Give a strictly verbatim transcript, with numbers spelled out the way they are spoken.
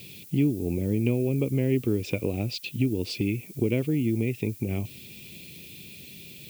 You will marry no one but Mary Bruce at last, you will see, whatever you may think now.